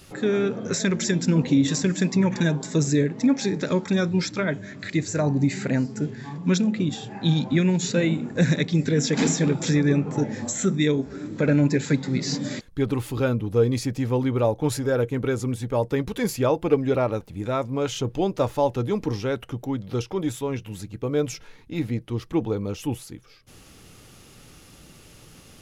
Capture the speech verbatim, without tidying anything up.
que a senhora Presidente não quis. A senhora Presidente tinha a oportunidade de fazer, tinha a oportunidade de mostrar que queria fazer algo diferente, mas não quis. E eu não sei a que interesses é que a senhora Presidente cedeu para não ter feito isso. Pedro Ferrando, da Iniciativa Liberal, considera que a empresa municipal tem potencial para melhorar a atividade, mas aponta a falta de um projeto que cuide das condições dos equipamentos e evite os problemas sucessivos.